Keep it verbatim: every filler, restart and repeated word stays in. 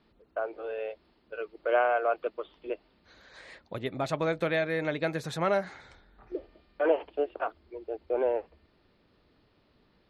tratando de, de recuperar lo antes posible. Oye, ¿vas a poder torear en Alicante esta semana? Mi intención es esa, mi intención es